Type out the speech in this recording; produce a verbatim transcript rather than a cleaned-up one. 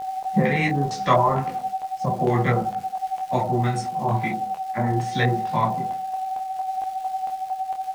Terry is a staunch supporter of women's hockey and sledge hockey.